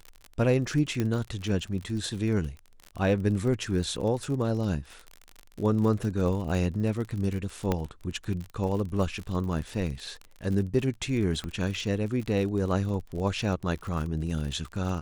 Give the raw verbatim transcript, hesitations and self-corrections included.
But I entreat you not to judge me too severely. I have been virtuous all through my life. One month ago I had never committed a fault which could call a blush upon my face, and the bitter tears which I shed every day will, I hope, wash out my crime in the eyes of God.